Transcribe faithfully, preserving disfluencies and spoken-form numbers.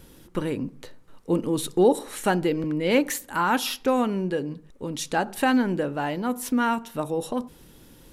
bringt und uns auch von dem nächst anstehenden und stattfindenden Weihnachtsmarkt verrochert.